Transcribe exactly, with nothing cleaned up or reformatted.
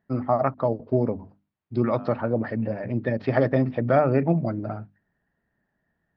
حركة وكورة، دول أكتر حاجة بحبها. أنت في حاجة تانية بتحبها غيرهم ولا؟